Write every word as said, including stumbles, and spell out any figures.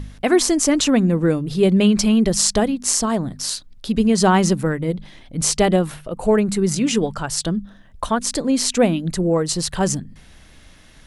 Ever since entering the room, he had maintained a studied silence, keeping his eyes averted instead of, according to his usual custom, constantly straying towards his cousin.